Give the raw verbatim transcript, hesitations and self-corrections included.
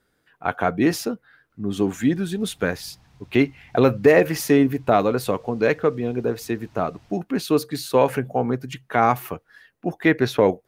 A cabeça, nos ouvidos e nos pés, ok? Ela deve ser evitada. Olha só, quando é que o Abianga deve ser evitado? Por pessoas que sofrem com aumento de cafa. Por quê, pessoal?